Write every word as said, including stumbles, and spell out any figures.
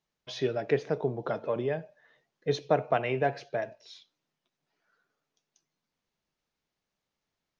L'avaluació d'aquesta convocatòria és per panell d'experts.